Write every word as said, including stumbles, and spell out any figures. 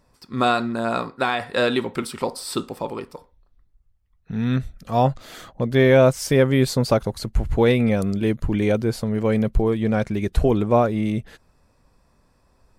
Men eh, nej, Liverpool såklart superfavoriter. Mm, ja, och det ser vi ju som sagt också på poängen. Liverpool leder, som vi var inne på. United ligger tolva i